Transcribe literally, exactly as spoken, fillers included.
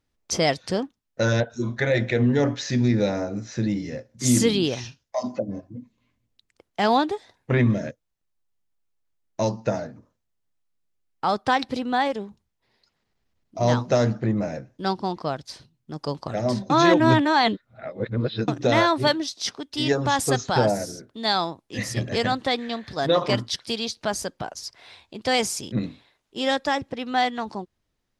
certo? Ah, eu creio que a melhor possibilidade seria Seria. irmos ao talho, Aonde? primeiro ao talho, Ao talho primeiro? ao Não, talho primeiro. não concordo. Não concordo. Não, Oh, não, não é. ah, vamos jantar, Não, vamos discutir íamos passo a passar. passo. Não, isso, eu não tenho nenhum plano. Eu Não, quero porque. discutir isto passo a passo. Então é assim. Hum, Ir ao talho primeiro não concordo.